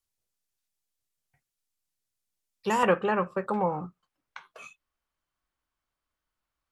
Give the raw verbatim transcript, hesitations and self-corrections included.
Claro, claro, fue como